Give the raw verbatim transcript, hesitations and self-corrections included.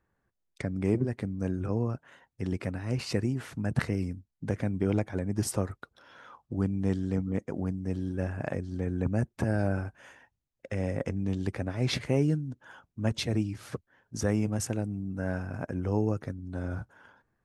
كان جايب لك ان اللي هو اللي كان عايش شريف مات خاين، ده كان بيقول لك على نيد ستارك. وان اللي م... وان اللي, اللي مات آه آه، ان اللي كان عايش خاين مات شريف. زي مثلا آه اللي هو كان